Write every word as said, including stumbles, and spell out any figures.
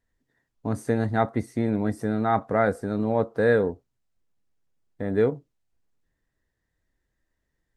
Umas cenas na piscina, umas cenas na praia, cena no hotel, entendeu?